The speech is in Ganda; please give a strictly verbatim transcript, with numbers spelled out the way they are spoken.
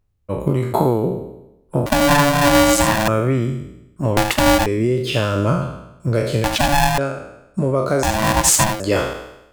okuliko amabi mu bitundu ebyekyama nga kino kiva mu bakazi n'abasajja.